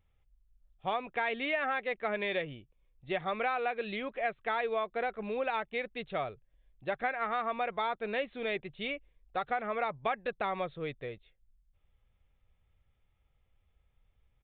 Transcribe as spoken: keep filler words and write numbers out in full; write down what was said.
हम काल्हिए अहाँकेँ कहने रही जे हमरा लग ल्यूक स्काईवॉकरक मूल आकृति छल। जखन अहाँ हमर बात नहि सुनैत छी तखन हमरा बड्ड तामस होइत अछि।